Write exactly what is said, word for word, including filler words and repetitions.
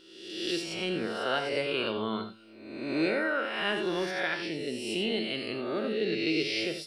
Where has the most traction been seen, and, and what have been the biggest shifts